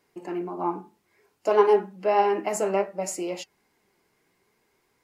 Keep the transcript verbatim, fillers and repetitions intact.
magam. Talán ebben ez a legveszélyesebb.